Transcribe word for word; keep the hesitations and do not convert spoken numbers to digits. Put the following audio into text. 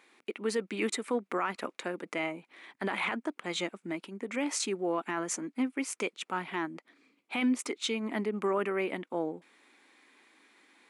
It was a beautiful, bright October day, and I had the pleasure of making the dress she wore, Alison, every stitch by hand, hem-stitching and embroidery and all.